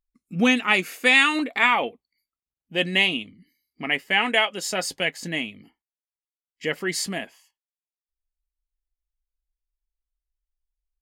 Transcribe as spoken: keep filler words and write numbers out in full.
when I found out the name, when I found out the suspect's name, Jeffrey Smith,